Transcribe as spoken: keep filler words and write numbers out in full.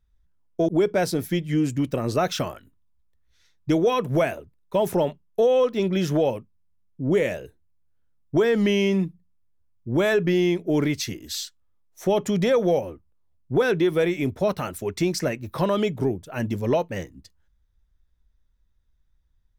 or wey person fit use do transaction. The word wealth come from Old English word well, wey mean well-being or riches. For today's world, wealth dey very important for things like economic growth and development.